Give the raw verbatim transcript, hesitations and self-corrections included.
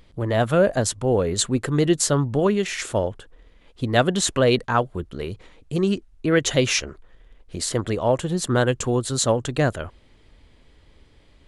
Whenever, as boys, we committed some boyish fault, he never displayed outwardly any irritation. He simply altered his manner towards us altogether.